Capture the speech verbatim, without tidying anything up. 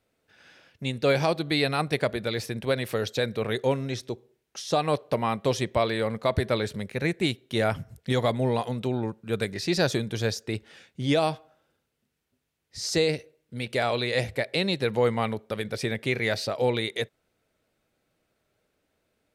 niin toi How to be an Anti-Capitalist in twenty-first century onnistui sanottamaan tosi paljon kapitalismin kritiikkiä, joka mulla on tullut jotenkin sisäsyntyisesti, ja se, mikä oli ehkä eniten voimaannuttavinta siinä kirjassa oli, että